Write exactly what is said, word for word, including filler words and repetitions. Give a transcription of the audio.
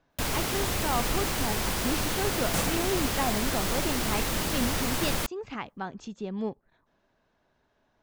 iTunes Store Podcast 同时搜索 V O E 大人广播电台，为您呈现精彩往期节目。